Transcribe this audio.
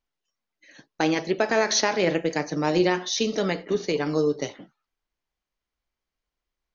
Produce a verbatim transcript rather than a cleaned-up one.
Baina tripakadak sarri errepikatzen badira, sintomek luze iraungo dute.